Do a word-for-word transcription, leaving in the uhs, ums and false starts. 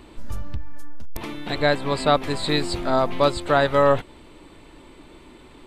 Hi guys, what's up? This is uh, bus driver